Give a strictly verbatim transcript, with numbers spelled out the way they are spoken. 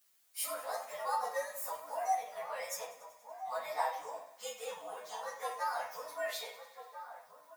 શું રદ કરવા બદલ સંપૂર્ણ રિફંડ મળે છે? મને લાગ્યું કે તે મૂળ કિંમત કરતાં અડધું જ મળશે.